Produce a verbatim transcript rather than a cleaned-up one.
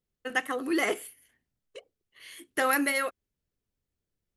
daquela mulher. Então é meio